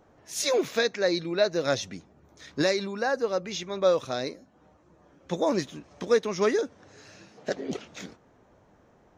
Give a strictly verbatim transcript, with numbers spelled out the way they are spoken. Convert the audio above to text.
Si on fête la Iloula de Rashbi, la Iloula de Rabbi Shimon Bar Yochai, pourquoi, on est, pourquoi est-on joyeux?